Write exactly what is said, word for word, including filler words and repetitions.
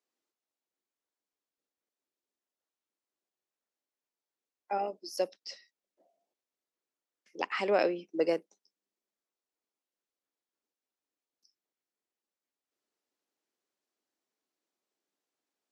آه بالضبط. لأ حلو أوي بجد.